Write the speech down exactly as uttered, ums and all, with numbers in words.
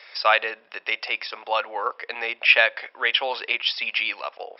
decided that they'd take some blood work and they'd check Rachel's H C G level.